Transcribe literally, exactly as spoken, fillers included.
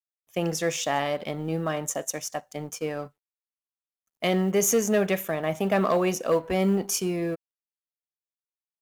things are shed and new mindsets are stepped into. And this is no different. I think I'm always open to